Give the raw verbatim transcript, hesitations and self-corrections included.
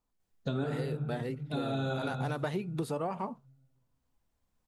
تمام. بهيج. انا انا آه. بهيج بصراحة